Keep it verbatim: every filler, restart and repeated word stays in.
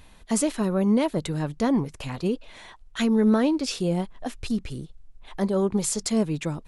As if I were never to have done with Caddy, I'm reminded here of Pee-Pee and old Mister Turveydrop.